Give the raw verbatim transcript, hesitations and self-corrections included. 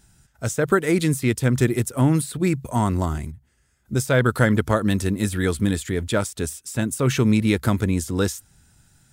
A separate agency attempted its own sweep online. The Cybercrime Department in Israel's Ministry of Justice sent social media companies lists